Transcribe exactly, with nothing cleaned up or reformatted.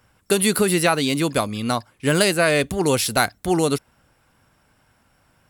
根据科学家的研究表明呢，人类在部落时代，部落的